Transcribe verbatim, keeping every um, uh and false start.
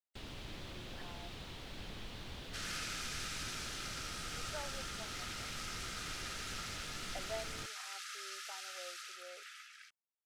And then you have to find a way to get